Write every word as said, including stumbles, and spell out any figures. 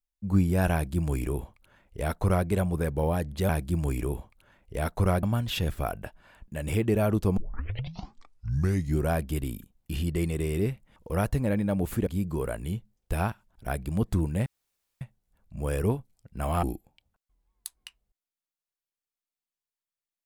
ngui ya rangi mũirũ ya kũrangĩra mũthemba wa rangi mũirũ ya kũrangĩra German Shepherd na nĩ hĩndĩ ĩrarutwo megiĩ ũrangĩri. Ihinda-inĩ rĩrĩ ũrateng'erani na mũbira ngũrani ta rangi mũtune, mwerũ na wa